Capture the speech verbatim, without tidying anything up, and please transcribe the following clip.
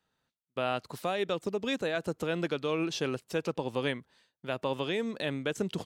בתקופה ההיא בארצות הברית היה את הטרנד הגדול של לצאת לפרברים, והפרברים הם בעצם